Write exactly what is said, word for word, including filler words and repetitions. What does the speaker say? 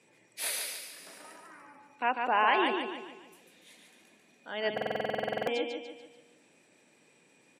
Papai? Ainda tem